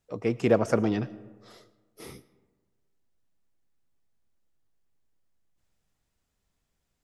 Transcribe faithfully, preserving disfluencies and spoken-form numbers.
Ok, ¿qué irá a pasar mañana?